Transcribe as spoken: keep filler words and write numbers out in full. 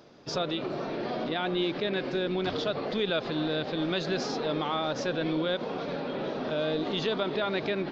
اقتصادي يعني كانت مناقشات طويلة في المجلس مع السادة النواب. الإجابة متاعنا كانت